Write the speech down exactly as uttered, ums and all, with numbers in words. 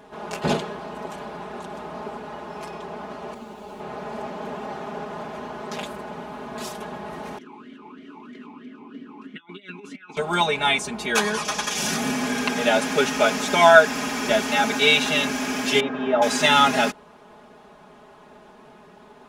A really nice interior. It has push button start, it has navigation, J B L sound, has